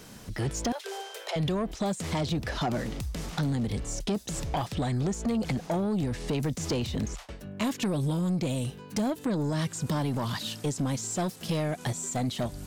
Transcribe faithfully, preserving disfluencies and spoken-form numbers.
Good stuff? Pandora Plus has you covered. Unlimited skips, offline listening, and all your favorite stations. After a long day, Dove Relax Body Wash is my self-care essential.